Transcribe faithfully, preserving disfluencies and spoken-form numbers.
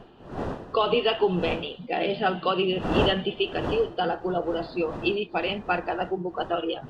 codi de conveni, que és el codi identificatiu de la col·laboració i diferent per cada convocatòria.